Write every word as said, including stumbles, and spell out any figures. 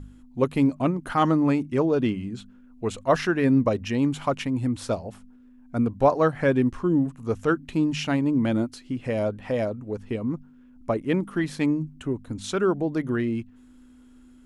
looking uncommonly ill at ease, was ushered in by James Hutching himself, and the butler had improved the thirteen shining minutes he had had with him by increasing to a considerable degree